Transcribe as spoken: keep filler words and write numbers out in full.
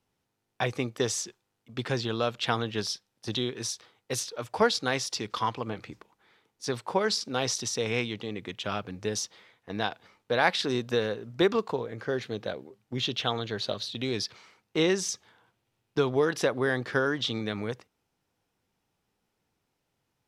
I think this, because your love challenges to do is, it's of course nice to compliment people. It's of course nice to say, hey, you're doing a good job and this and that. But actually the biblical encouragement that we should challenge ourselves to do is, is the words that we're encouraging them with,